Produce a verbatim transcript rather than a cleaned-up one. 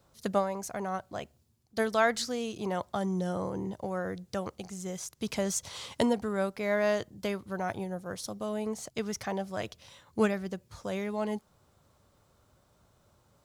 the Boeings are not like, they're largely, you know, unknown or don't exist because in the Baroque era, they were not universal Boeings. It was kind of like whatever the player wanted.